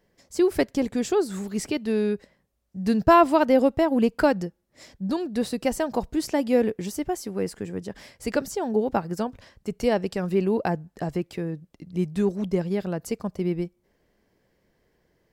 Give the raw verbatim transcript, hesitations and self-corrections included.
Si vous faites quelque chose, vous risquez de, de ne pas avoir des repères ou les codes. Donc, de se casser encore plus la gueule. Je sais pas si vous voyez ce que je veux dire. C'est comme si, en gros, par exemple, t'étais avec un vélo à, avec euh, les deux roues derrière, là, tu sais, quand t'es bébé.